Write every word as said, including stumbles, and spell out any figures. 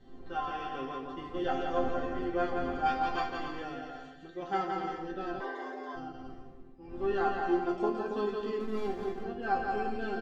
ใจแต่บางทีก็อยากเข้าไปพี่บ้างเหมือนกันบางทีมันก็ห้ามมันไม่ได้มันก็อยากกินแต่คนไม่เคยกินเนี่ยมันอยากกินเนี่ย